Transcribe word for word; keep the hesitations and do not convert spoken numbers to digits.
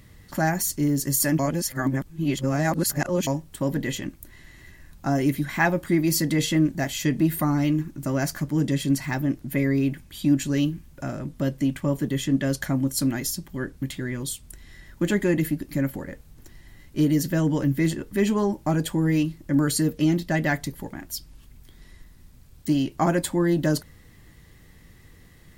class is Ascendatus twelve edition. Uh, if you have a previous edition, that should be fine. The last couple editions haven't varied hugely, uh, but the twelfth edition does come with some nice support materials, which are good if you can afford it. It is available in vis- visual, auditory, immersive, and didactic formats. The auditory does